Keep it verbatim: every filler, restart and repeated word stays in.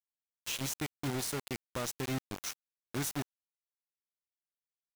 чистых и высоких пастырей душ, выслушав